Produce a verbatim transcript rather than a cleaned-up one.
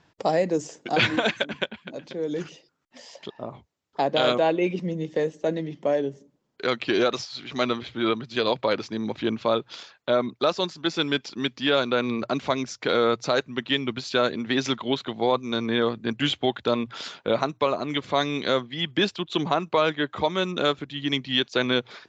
Beides anbieten, natürlich. Klar. Ja, da, ähm, da lege ich mich nicht fest, dann nehme ich beides. Okay, ja, das, ich meine, ich will damit sicher auch beides nehmen, auf jeden Fall. Ähm, lass uns ein bisschen mit, mit dir in deinen Anfangszeiten beginnen. Du bist ja in Wesel groß geworden, in, in Duisburg dann äh, Handball angefangen. Äh, wie bist du zum Handball gekommen? Äh, für diejenigen, die jetzt deine